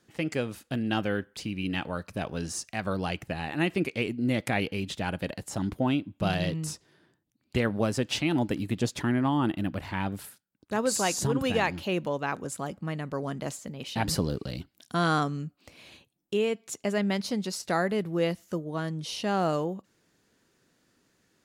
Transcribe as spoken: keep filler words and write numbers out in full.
think of another T V network that was ever like that. And I think, Nick, I aged out of it at some point, but mm. there was a channel that you could just turn it on and it would have That was like, something. When we got cable, that was like my number one destination. Absolutely. Um, it, as I mentioned, just started with the one show.